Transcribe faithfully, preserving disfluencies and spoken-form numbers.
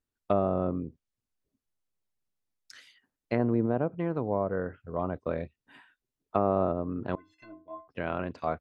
Um, and we met up near the water, ironically. Um, and we just kind of walked around and talked